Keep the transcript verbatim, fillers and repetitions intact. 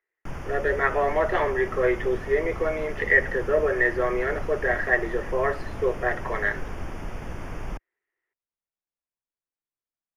و به مقامات آمریکایی توصیه می‌کنیم که ابتدا با نظامیان خود در خلیج فارس صحبت کنند.